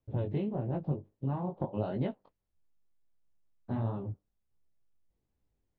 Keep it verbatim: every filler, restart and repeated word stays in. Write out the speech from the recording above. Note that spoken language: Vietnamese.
thời tiết là nó thực nó thuận lợi nhất. À,